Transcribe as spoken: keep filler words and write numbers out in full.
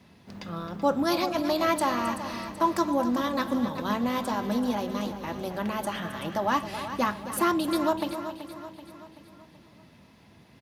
อ๋อ ปวดเมื่อยถ้างั้นไม่น่าจะต้องกังวลมากนะ คุณหมอว่าน่าจะไม่มีอะไรมาก อีกแป๊บหนึ่งก็น่าจะหาย แต่ว่าอยากทราบนิดหนึ่งว่าเป็น